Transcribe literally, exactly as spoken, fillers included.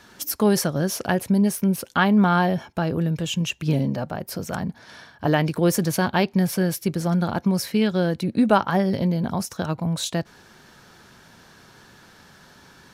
Nichts Größeres, als mindestens einmal bei Olympischen Spielen dabei zu sein. Allein die Größe des Ereignisses, die besondere Atmosphäre, die überall in den Austragungsstätten